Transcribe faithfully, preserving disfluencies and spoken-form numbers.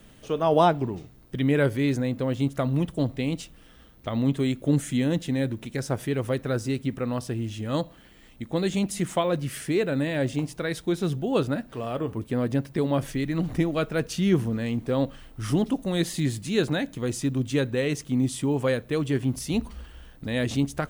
Nacional Agro. Primeira vez, né? Então a gente está muito contente, está muito aí confiante, né, do que, que essa feira vai trazer aqui para nossa região. E quando a gente se fala de feira, né, a gente traz coisas boas, né? Claro. Porque não adianta ter uma feira e não ter o atrativo, né? Então, junto com esses dias, né, que vai ser do dia dez que iniciou, vai até o dia vinte e cinco, né, a gente está